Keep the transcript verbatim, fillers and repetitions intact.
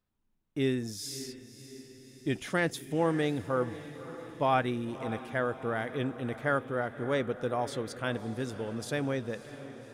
is you know, transforming her body in a character act in, in a character actor way, but that also is kind of invisible in the same way that